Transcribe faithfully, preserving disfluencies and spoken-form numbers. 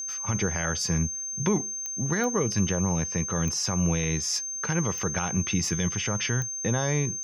Hunter Harrison. But railroads in general, I think, are in some ways kind of a forgotten piece of infrastructure. And I